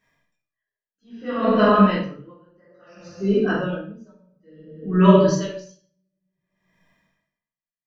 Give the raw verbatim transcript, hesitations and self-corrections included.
Différents paramètres doivent être ajustés avant la mise en bouteille ou lors de celle-ci.